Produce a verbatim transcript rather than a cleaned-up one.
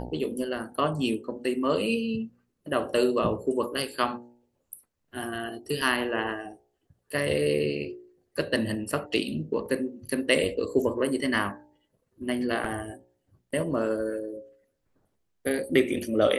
ví dụ như là có nhiều công ty mới đầu tư vào khu vực đó hay không. À, thứ hai là cái cái tình hình phát triển của kinh kinh tế của khu vực đó như thế nào. Nên là nếu mà cái điều kiện thuận lợi